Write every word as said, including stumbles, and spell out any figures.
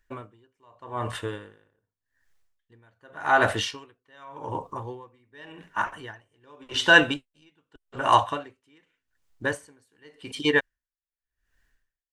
لمّا بيطلع طبعًا في لمرتبة أعلى في الشغل بتاعه هو هو بيبان ع يعني اللي هو بيشتغل بإيده بطريقة أقل كتير، بس مسؤوليات كتيرة